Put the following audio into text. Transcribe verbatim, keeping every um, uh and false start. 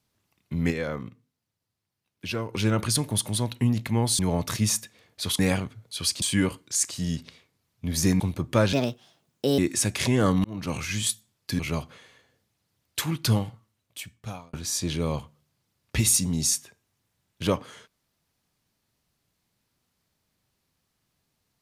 Mais euh, genre, j'ai l'impression qu'on se concentre uniquement sur ce qui nous rend triste, sur ce qui nous énerve, sur ce qui, sur ce qui nous énerve, qu'on ne peut pas gérer. Et, et ça crée un monde, genre, juste, genre, tout le temps, tu parles, c'est genre, pessimiste. Genre,